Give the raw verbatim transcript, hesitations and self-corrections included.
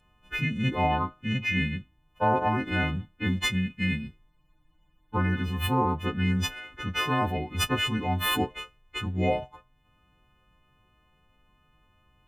P E R E G R I N A T E. Bring is a verb that means to travel, especially on foot, to walk.